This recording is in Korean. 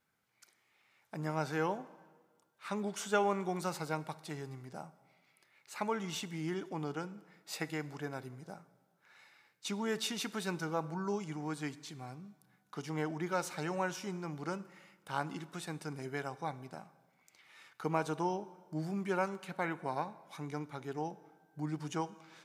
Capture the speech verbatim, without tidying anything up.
안녕하세요. 한국수자원공사 사장 박재현입니다. 삼월 이십이일 오늘은 세계 물의 날입니다. 지구의 칠십 퍼센트가 물로 이루어져 있지만 그 중에 우리가 사용할 수 있는 물은 단 일 퍼센트 내외라고 합니다. 그마저도 무분별한 개발과 환경 파괴로 물 부족,